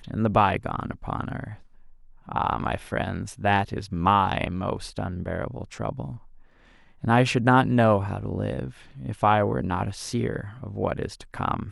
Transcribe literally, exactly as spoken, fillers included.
in the bygone upon earth. Ah, my friends, that is my most unbearable trouble, and I should not know how to live if I were not a seer of what is to come.